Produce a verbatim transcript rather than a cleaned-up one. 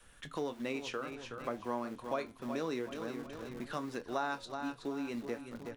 of nature, by growing quite familiar to him, becomes at last equally indifferent.